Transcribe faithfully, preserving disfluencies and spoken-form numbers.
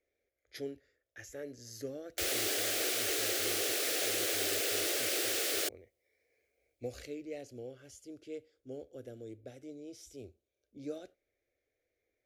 چون اصلا ذات انسان. ما خیلی از ما هستیم که ما آدمای بدی نیستیم. یاد